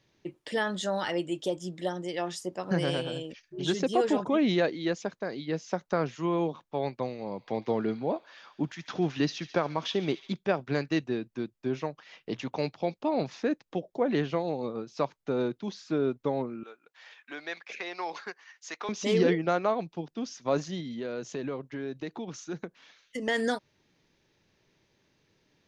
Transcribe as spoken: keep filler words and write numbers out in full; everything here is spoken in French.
Et plein de gens avec des caddies blindés. Alors, je sais pas, on est Je sais jeudi pas pourquoi aujourd'hui. il y a, il y a certains, il y a certains jours pendant, pendant le mois où tu trouves les supermarchés mais hyper blindés de, de, de gens et tu comprends pas en fait pourquoi les gens euh, sortent euh, tous euh, dans le, le même créneau. C'est comme s'il Mais y a oui, une alarme pour tous. Vas-y, euh, c'est l'heure de- des courses. c'est maintenant.